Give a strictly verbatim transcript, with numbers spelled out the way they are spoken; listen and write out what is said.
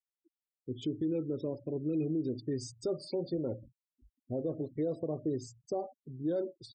وتشوفي لنا فرضنا لهم ميزان فيه ستة سنتيمتر، هذا في القياس راه فيه ستة ديال